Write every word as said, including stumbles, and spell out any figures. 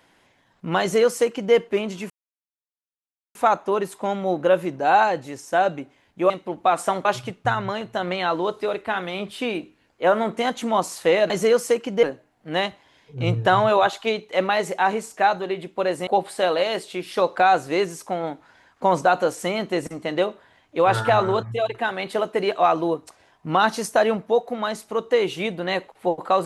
Mas aí eu sei que depende de fatores como gravidade, sabe? E, por exemplo, passar um... Acho que tamanho também, a Lua, teoricamente, ela não tem atmosfera, mas aí eu sei que... De, né? Então, eu acho que é mais arriscado ali de, por exemplo, corpo celeste chocar, às vezes, com, com os data centers, entendeu? Eu acho que a Lua, teoricamente, ela teria... Ó, a Lua... Marte estaria um pouco mais protegido, né? Por causa